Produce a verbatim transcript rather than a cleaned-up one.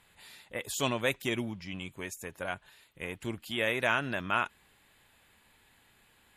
Eh, sono vecchie ruggini queste tra eh, Turchia e Iran, ma